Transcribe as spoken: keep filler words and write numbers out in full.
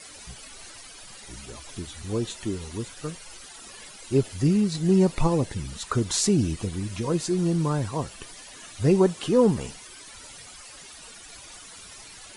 He dropped his voice to a whisper. If these Neapolitans could see the rejoicing in my heart, they would kill me.